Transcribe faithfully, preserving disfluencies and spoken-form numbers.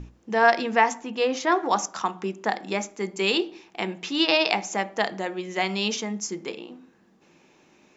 The investigation was completed yesterday and P A accepted the resignation today.